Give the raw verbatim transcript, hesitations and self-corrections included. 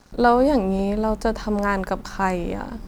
แล้วอย่างนี้เราจะทำงานกับใครอ่ะ